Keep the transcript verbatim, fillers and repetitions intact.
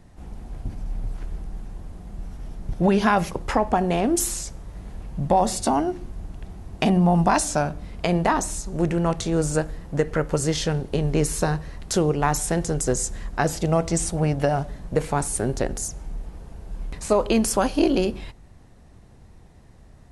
We have proper names, Boston and Mombasa, and thus we do not use uh, the preposition in these uh, two last sentences, as you notice with uh, the first sentence. So in Swahili,